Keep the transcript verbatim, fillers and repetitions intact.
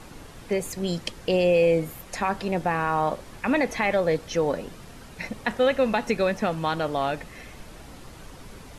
this week is talking about, I'm going to title it Joy. I feel like I'm about to go into a monologue.